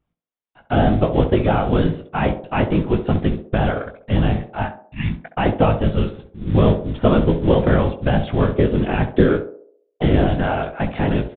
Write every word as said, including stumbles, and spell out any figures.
Um, but what they got was, I, I think, was something better. And I, I, I thought this was Will, some of Will Ferrell's best work as an actor. And uh, I kind of